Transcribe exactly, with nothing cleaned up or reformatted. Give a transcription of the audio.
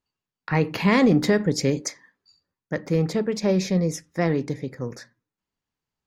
I can interpret it, but the interpretation is very difficult.